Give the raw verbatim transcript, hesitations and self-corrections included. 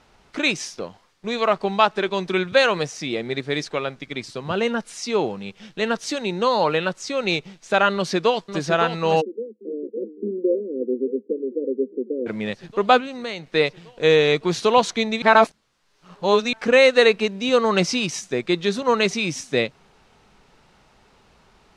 Cristo. Lui vorrà combattere contro il vero Messia, e mi riferisco all'anticristo, ma le nazioni, le nazioni no, le nazioni saranno sedotte, no, saranno... termine. Probabilmente eh, questo losco individuale o di credere che Dio non esiste, che Gesù non esiste,